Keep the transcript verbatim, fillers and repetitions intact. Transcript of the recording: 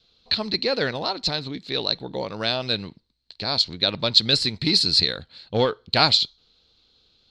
come together. And a lot of times we feel like we're going around and, gosh, we've got a bunch of missing pieces here. Or, gosh,